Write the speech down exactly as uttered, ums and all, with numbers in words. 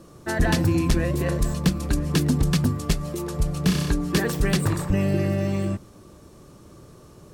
than the greatest. Let's praise His name.